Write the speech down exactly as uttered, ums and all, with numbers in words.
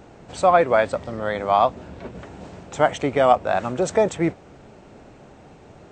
sideways up the marina aisle to actually go up there. And I'm just going to be